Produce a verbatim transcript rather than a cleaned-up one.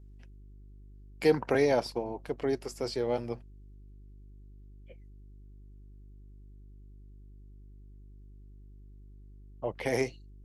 ¿Qué empleas o qué proyecto estás llevando? Ok.